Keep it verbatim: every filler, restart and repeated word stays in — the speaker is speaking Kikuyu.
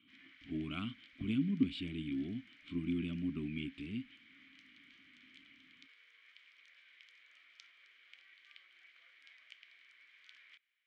hũra kũrĩa mũndũ aciarĩirwo bũrũri ũrĩa mũndũ aumĩte